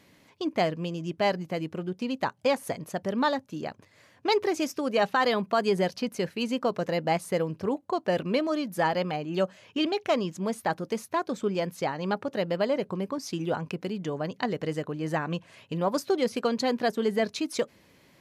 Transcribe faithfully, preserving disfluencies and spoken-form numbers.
in termini di perdita di produttività e assenza per malattia. Mentre si studia, fare un po' di esercizio fisico potrebbe essere un trucco per memorizzare meglio. Il meccanismo è stato testato sugli anziani, ma potrebbe valere come consiglio anche per i giovani alle prese con gli esami. Il nuovo studio si concentra sull'esercizio